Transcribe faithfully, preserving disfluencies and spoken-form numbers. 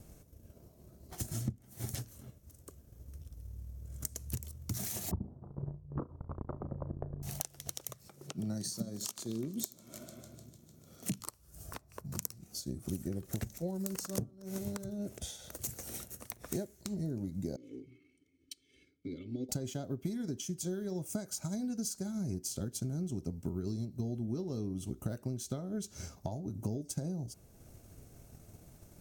Nice sized tubes. Let's see if we get a performance on it. Yep, here we go. We got a multi-shot repeater that shoots aerial effects high into the sky. It starts and ends with a brilliant gold willows with crackling stars, all with gold tails.